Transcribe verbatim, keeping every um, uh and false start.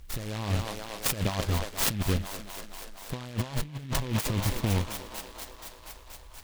They are, said Arthur simply, for I have often been told so before.